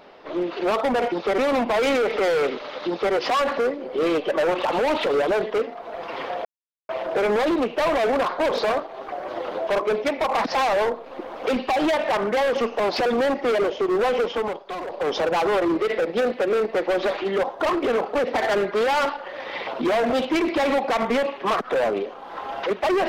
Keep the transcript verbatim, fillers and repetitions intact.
Nos ha convertido en un país este, interesante, eh, que me gusta mucho, obviamente, pero me ha limitado en algunas cosas, porque el tiempo ha pasado, el país ha cambiado sustancialmente y a los uruguayos somos todos conservadores, independientemente de cosas, y los cambios nos cuesta cantidad, y admitir que algo cambió más todavía. El país